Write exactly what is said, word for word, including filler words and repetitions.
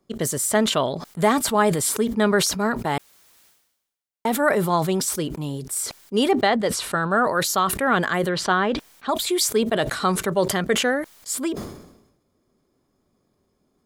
Sleep is essential. That's why the Sleep Number Smart Bed. Ever-evolving sleep needs. Need a bed that's firmer or softer on either side? Helps you sleep at a comfortable temperature? Sleep